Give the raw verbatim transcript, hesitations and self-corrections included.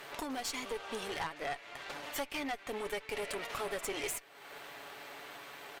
قم شهدت به الأعداء، فكانت مذكرة القادة الإسلاميين